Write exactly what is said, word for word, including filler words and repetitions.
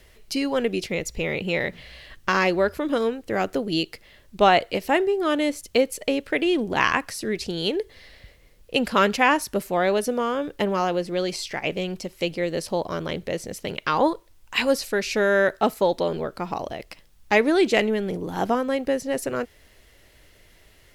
do want to be transparent here. I work from home throughout the week, but if I'm being honest, it's a pretty lax routine. In contrast, before I was a mom and while I was really striving to figure this whole online business thing out, I was for sure a full-blown workaholic. I really genuinely love online business and on